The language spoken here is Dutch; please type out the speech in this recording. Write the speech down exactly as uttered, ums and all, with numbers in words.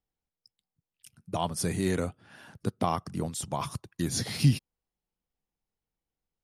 Dames en heren, de taak die ons wacht is gigantisch.